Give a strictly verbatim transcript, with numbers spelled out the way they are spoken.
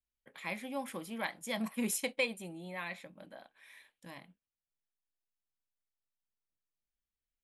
还是用手机软件吧，有一些背景音啊什么的，对。